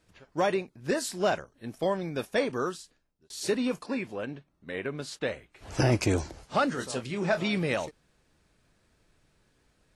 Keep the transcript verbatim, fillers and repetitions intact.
writing this letter informing the Fabers the city of Cleveland made a mistake. Thank you. Hundreds of you have emailed